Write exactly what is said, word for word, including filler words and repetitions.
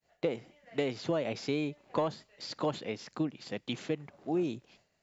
that that is why I say course course and school is a different way